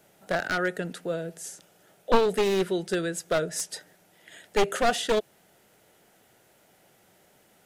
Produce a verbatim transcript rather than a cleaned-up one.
their arrogant words. All the evildoers boast. They crush your